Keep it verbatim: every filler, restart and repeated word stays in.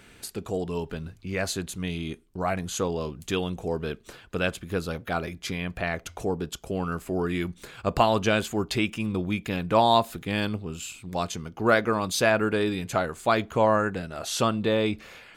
It's the cold open. Yes, it's me riding solo, Dylan Corbett, but that's because I've got a jam-packed Corbett's Corner for you. Apologize for taking the weekend off. Again, was watching McGregor on Saturday, the entire fight card, and uh, Sunday.